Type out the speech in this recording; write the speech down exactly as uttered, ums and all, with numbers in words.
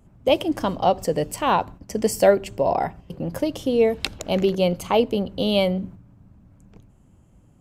they can come up to the top to the search bar. You can click here and begin typing in